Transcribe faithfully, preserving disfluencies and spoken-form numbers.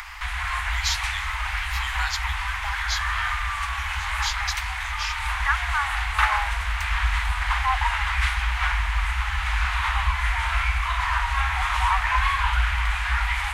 Recently, a few has been disappeared. First explanation.